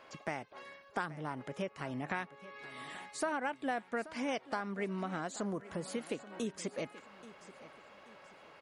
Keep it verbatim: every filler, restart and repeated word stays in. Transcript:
สิบแปดตามเวลาประเทศไทยนะคะสหรัฐและประเทศตามริมมหาสมุทรแปซิฟิกอีกสิบเอ็ด